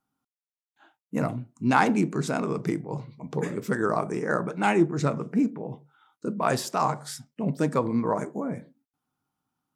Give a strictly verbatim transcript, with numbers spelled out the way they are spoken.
You know, ninety percent of the people, I'm pulling a figure out of the air, but ninety percent of the people that buy stocks don't think of them the right way.